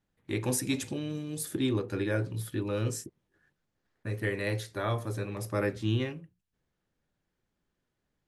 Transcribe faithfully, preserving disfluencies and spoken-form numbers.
E aí consegui, tipo, uns freela, tá ligado? Uns freelance na internet e tal, fazendo umas paradinhas.